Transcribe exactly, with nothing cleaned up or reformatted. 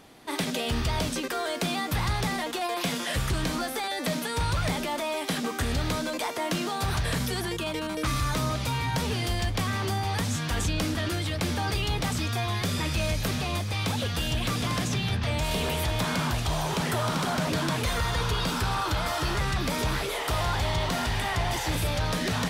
限界値超えてあざだらけ狂わせる雑音の中で僕の物語を続ける。青手を歪む死んだ矛盾取り出して投げつけて引き剥がして心の中まで聞こえるなんで声を出してよ